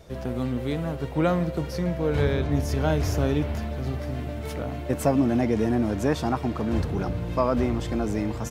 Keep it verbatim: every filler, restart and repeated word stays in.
את הגאון מווילנה, וכולם מתקבצים פה ליצירה ישראלית כזאת נפלאה. הצבנו לנגד עינינו את זה שאנחנו מקבלים את כולם. ספרדים, אשכנזים,